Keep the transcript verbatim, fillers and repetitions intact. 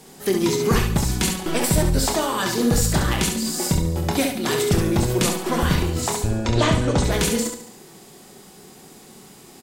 Nothing is bright except the stars in the skies. Yet life's journey is full of cries. Life looks like this